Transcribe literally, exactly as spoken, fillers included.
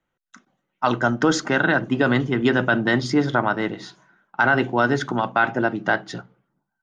Al cantó esquerre antigament hi havia dependències ramaderes, ara adequades com a part de l'habitatge.